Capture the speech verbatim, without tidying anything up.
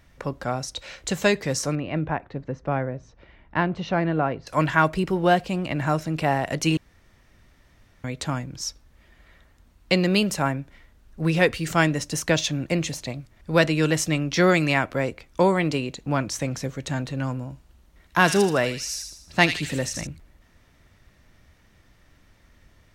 podcast to focus on the impact of this virus and to shine a light on how people working in health and care are dealing with times. In the meantime, we hope you find this discussion interesting, whether you're listening during the outbreak or indeed once things have returned to normal. As always, thank you for listening.